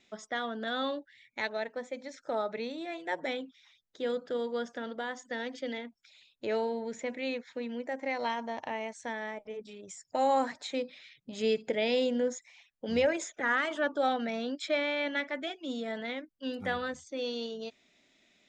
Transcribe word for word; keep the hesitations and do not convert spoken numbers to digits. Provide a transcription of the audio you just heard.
Gostar ou não, é agora que você descobre. E ainda bem que eu tô gostando bastante, né? Eu sempre fui muito atrelada a essa área de esporte, de treinos. O Hum. meu estágio atualmente é na academia, né? Ah, Então, assim.